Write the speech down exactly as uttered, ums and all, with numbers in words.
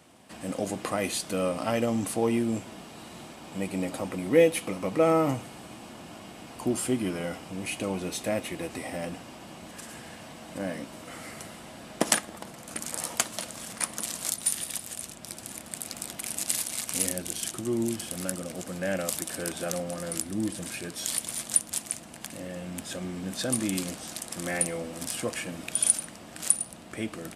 an overpriced uh, item for you, making their company rich, blah blah blah. Cool figure there. I wish there was a statue that they had. Alright. It has the screws. I'm not going to open that up because I don't want to lose them shits. And some assembly manual instructions paper.